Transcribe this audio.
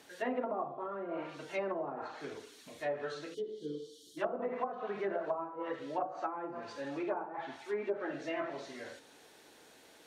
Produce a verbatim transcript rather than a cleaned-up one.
You're thinking about buying the panelized coop, okay, versus the kit coop. The other big question we get a lot is what sizes, and we got actually three different examples here.